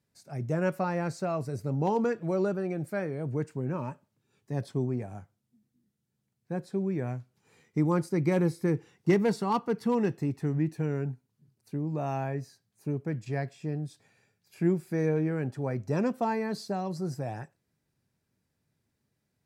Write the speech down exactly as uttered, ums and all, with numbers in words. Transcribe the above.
identify ourselves as the moment we're living in failure, of which we're not, that's who we are. That's who we are. He wants to get us to give us opportunity to return through lies, through projections, through failure, and to identify ourselves as that.